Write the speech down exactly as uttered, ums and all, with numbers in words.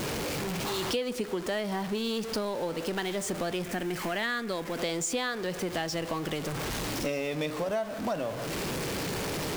¿Y qué dificultades has visto o de qué manera se podría estar mejorando o potenciando este taller concreto? Eh, mejorar, bueno,